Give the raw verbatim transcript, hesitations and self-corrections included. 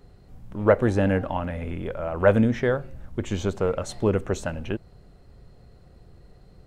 represented on a uh, revenue share, which is just a, a split of percentages.